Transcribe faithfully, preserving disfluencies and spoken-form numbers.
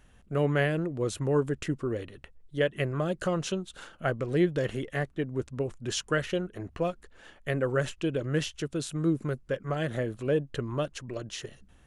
No man was more vituperated, yet in my conscience I believe that he acted with both discretion and pluck, and arrested a mischievous movement that might have led to much bloodshed.